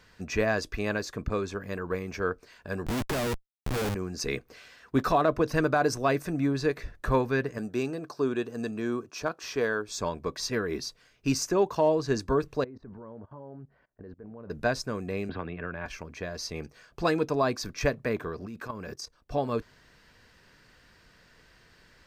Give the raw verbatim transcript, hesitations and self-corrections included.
jazz pianist, composer, and arranger, Enrico Nunzi. We caught up with him about his life in music, COVID, and being included in the new Chuck Scher songbook series. He still calls his birthplace of Rome home and has been one of the best-known names on the international jazz scene, playing with the likes of Chet Baker, Lee Konitz, Paul Mo.